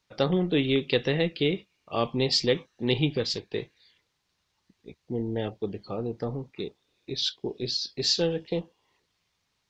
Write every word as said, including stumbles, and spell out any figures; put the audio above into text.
करता हूँ तो ये कहता है कि आपने सिलेक्ट नहीं कर सकते। एक मिनट मैं आपको दिखा देता हूँ कि इसको इस इस तरह रखें